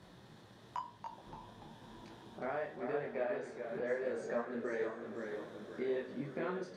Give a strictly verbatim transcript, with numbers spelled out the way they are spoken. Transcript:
Alright, we did it, guys. There it is, Scott and Brave. If you found this